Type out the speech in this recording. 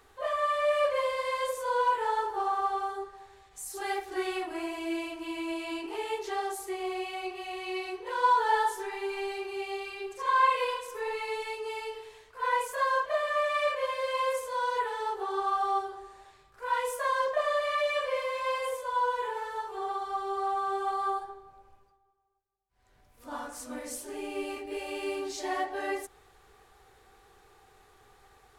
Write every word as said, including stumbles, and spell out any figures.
Were sleeping, shepherds